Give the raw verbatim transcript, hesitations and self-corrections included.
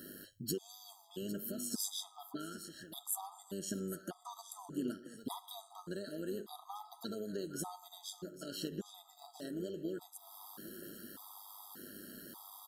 ಜೇನ್ first examination ಇಲ್ಲ, ಯಾಕೆ ಅಂದರೆ ಅವರಿಗೆ ಕರ್ನಾಟಕದ ಒಂದು ಎಕ್ಸಾಮಿನೇಷನ್ ಶೆಡ್ಯೂಲ್ ಆನ್ಯುವಲ್ ಬೋರ್ಡ್